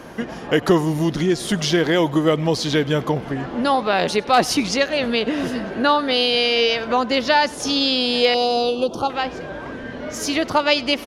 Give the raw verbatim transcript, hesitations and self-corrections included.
Et que vous voudriez suggérer au gouvernement, si j'ai bien compris. Non, bah, j'ai pas à suggérer, mais non, mais bon, déjà, si euh, le travail, si le travail des